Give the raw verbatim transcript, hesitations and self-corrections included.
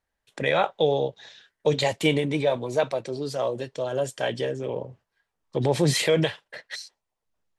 prueba o, o ya tienen, digamos, zapatos usados de todas las tallas o cómo funciona?